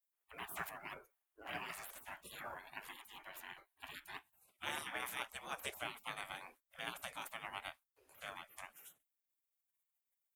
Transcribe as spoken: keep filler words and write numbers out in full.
and that's everyone. Realize it's not you and fifteen percent. I get that. Yeah, we have people have big phones for a living. We have to go through the Reddit. They're like,